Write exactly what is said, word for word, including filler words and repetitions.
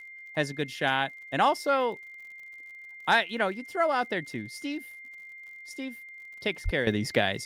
has a good shot. And also, I you know, you throw out there too, Steve Steve takes care of these guys.